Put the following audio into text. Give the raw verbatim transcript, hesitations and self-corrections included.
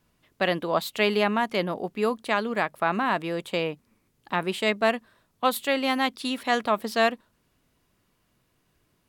પરંતુ ઓસ્ટ્રેલિયામાં તેનો ઉપયોગ ચાલુ રાખવામાં આવ્યો છે. આ વિષય પર ઓસ્ટ્રેલિયાના ચીફ હેલ્થ ઓફિસર